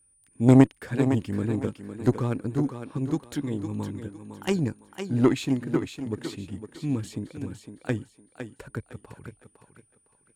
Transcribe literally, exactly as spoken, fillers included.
ꯅꯨꯃꯤꯠ ꯈꯔꯅꯤꯒꯤ ꯃꯅꯨꯡꯗ ꯗꯨꯀꯥꯟ ꯑꯗꯨ ꯍꯥꯡꯗꯣꯛꯇ꯭ꯔꯤꯉꯩ ꯃꯃꯥꯡꯗ ꯑꯩꯅ ꯂꯣꯏꯁꯤꯟꯒꯗꯕ ꯊꯕꯛꯁꯤꯡꯒꯤ ꯃꯁꯤꯡ ꯑꯗꯨ ꯑꯩ ꯊꯀꯠꯄ ꯐꯥꯎꯔꯦ꯫